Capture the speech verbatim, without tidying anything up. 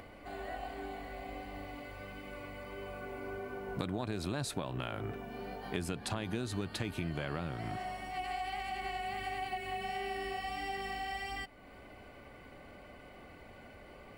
But what is less well known is that tigers were taking their own.